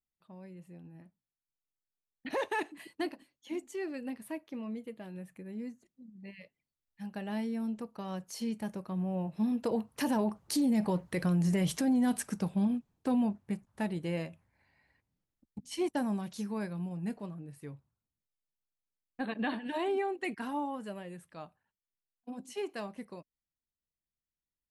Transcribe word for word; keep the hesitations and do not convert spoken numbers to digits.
可愛いですよね。なんか YouTube、なんかさっきも見てたんですけど、YouTube で、なんかライオンとかチータとかも、本当おただ大きい猫って感じで、人に懐くと本当もうべったりで、チータの鳴き声がもう猫なんですよ。だからラ、ライオンってガオーじゃないですか。もうチータは結構、